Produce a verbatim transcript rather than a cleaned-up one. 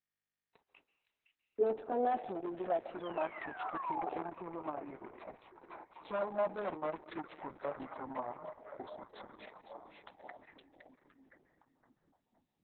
Yot ka ng'ato winjo ratiro mar tich to kendo en thuolo mar yudo tich. Chal maber mar tich kod arita mar koso tich.